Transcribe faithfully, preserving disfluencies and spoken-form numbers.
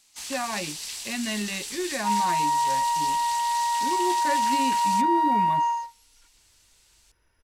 sai enelle ylänaisai ulkasi juumas.